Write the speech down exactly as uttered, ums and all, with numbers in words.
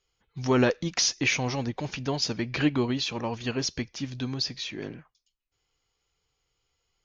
Voilà X échangeant des confidences avec Gregory sur leur vie respective d'homosexuels.